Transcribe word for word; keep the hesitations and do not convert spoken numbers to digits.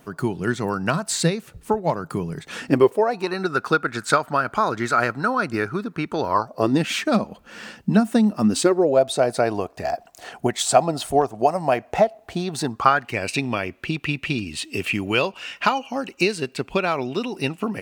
for coolers or not safe for water coolers. And before I get into the clippage itself, my apologies, I have no idea who the people are on this show. Nothing on the several websites I looked at, which summons forth one of my pet peeves in podcasting, my P P Ps, if you will. How hard is it to put out a little information